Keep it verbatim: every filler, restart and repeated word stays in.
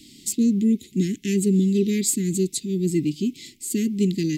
स्नोब्रुकमा आज मङ्गलबार साँझ छ बजेदेखि सात दिनका लागि